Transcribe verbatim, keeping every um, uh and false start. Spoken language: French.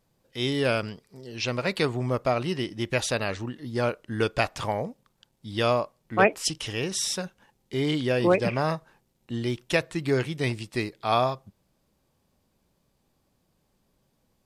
Et euh, j'aimerais que vous me parliez des, des personnages. Il y a le patron, il y a le oui. petit Chris et il y a évidemment oui. les catégories d'invités. A,